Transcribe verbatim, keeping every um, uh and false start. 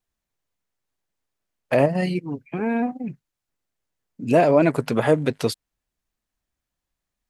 ايوه. لا وانا كنت بحب التصوير.